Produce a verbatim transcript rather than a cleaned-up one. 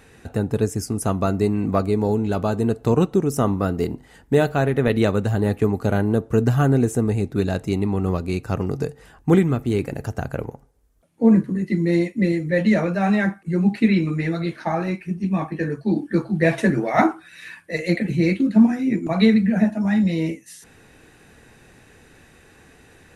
අත්‍යන්තර සිසුන් සම්බන්ධයෙන් වගේම ඔවුන් ලබා දෙන තොරතුරු සම්බන්ධයෙන් මේ ආකාරයට වැඩි අවධානයක් යොමු කරන්න ප්‍රධාන ලෙසම හේතු වෙලා තියෙන්නේ මොන වගේ කරුණුද? මුලින්ම අපි ඒ ගැන කතා කරමු. ඕනේ පුදුටි මේ මේ වැඩි අවධානයක් යොමු කිරීම මේ වගේ කාලයකදීම අපිට ලොකු ලොකු ගැටලුවක්. ඒකට හේතුව තමයි මගේ විග්‍රහය තමයි මේ